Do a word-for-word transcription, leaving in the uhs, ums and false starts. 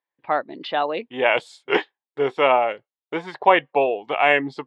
apartment, shall we? Yes. This, uh, this is quite bold. I am su-